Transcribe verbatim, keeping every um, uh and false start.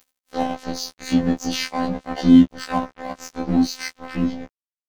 Dorfes befindet sich ein archäischer Erzgebirgsspeicher.